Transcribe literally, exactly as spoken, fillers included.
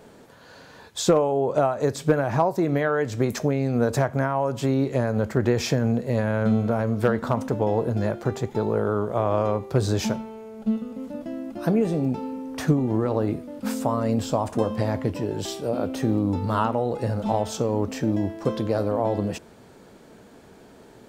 So uh, it's been a healthy marriage between the technology and the tradition, and I'm very comfortable in that particular uh, position. I'm using two really fine software packages uh, to model and also to put together all the machines.